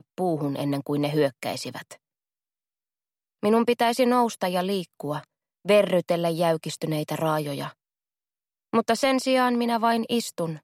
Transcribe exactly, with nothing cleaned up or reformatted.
puuhun ennen kuin ne hyökkäisivät. Minun pitäisi nousta ja liikkua, verrytellä jäykistyneitä raajoja. Mutta sen sijaan minä vain istun,